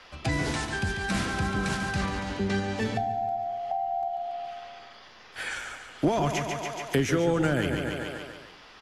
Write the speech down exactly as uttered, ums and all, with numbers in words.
What is your name?